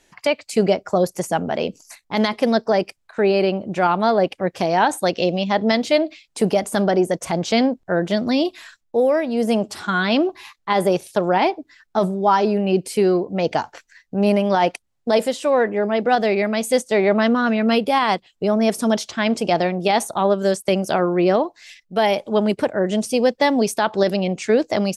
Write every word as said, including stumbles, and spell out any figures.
to get close to somebody. And that can look like creating drama, like, or chaos, like Amy had mentioned, to get somebody's attention urgently, or using time as a threat of why you need to make up. Meaning like, life is short. You're my brother. You're my sister. You're my mom. You're my dad. We only have so much time together. And yes, all of those things are real. But when we put urgency with them, we stop living in truth and we